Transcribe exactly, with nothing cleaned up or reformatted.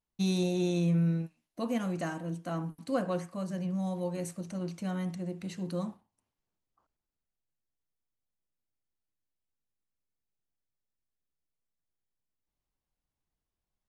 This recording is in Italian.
Mm, poche novità in realtà. Tu hai qualcosa di nuovo che hai ascoltato ultimamente che ti è piaciuto?